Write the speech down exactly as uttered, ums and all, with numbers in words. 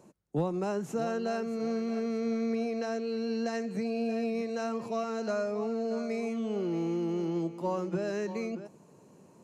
ومثلا من الذين خلوا من قبلكم